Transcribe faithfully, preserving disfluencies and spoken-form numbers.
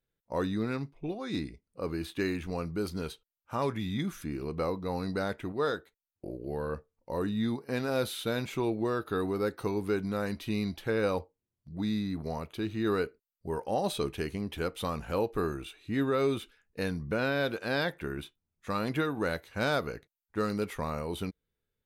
Are you an employee of a stage one business? How do you feel about going back to work? Or are you an essential worker with a COVID nineteen tail? We want to hear it. We're also taking tips on helpers, heroes, and bad actors trying to wreak havoc during the trials and